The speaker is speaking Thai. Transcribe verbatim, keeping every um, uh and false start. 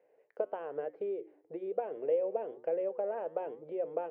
ก็ตามนะที่ดีบ้างเลวบ้างกระเลวกระลาดบ้างเยี่ยมบ้าง